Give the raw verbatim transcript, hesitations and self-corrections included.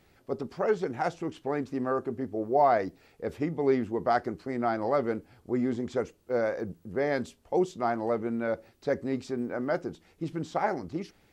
But the president has to explain to the American people why, if he believes we're back in pre nine eleven, we're using such uh, advanced post nine eleven uh, techniques and uh, methods. He's been silent. He's